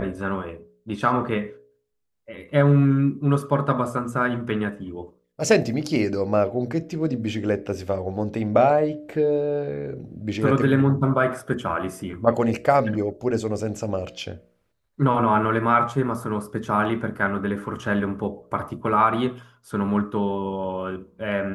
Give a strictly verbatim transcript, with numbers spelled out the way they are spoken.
realizzano e diciamo che è, è un- uno sport abbastanza impegnativo. Ma senti, mi chiedo, ma con che tipo di bicicletta si fa? Con mountain bike, eh, Sono biciclette delle con... mountain bike speciali, sì. ma con il cambio oppure sono senza marce? No, no, hanno le marce, ma sono speciali perché hanno delle forcelle un po' particolari, sono molto, ehm,